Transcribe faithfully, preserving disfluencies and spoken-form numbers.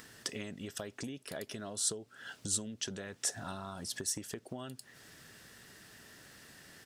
and if I click, I can also zoom to that uh, specific one.